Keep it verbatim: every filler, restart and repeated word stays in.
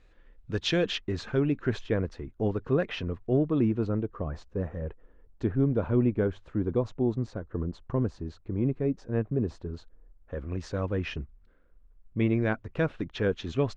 The Church is holy Christianity, or the collection of all believers under Christ, their head, to whom the Holy Ghost, through the Gospels and Sacraments, promises, communicates, and administers heavenly salvation. Meaning that the Catholic Church is lost